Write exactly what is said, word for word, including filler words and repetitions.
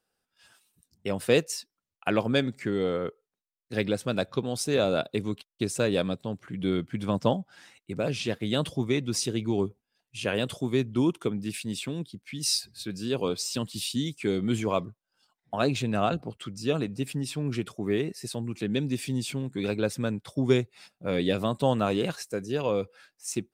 Et en fait, alors même que euh, Greg Glassman a commencé à évoquer ça il y a maintenant plus de, plus de vingt ans, et ben, j'ai rien trouvé d'aussi rigoureux. J'ai rien trouvé d'autre comme définition qui puisse se dire euh, scientifique, euh, mesurable. En règle générale, pour tout dire, les définitions que j'ai trouvées, c'est sans doute les mêmes définitions que Greg Glassman trouvait euh, il y a vingt ans en arrière, c'est-à-dire euh, c'est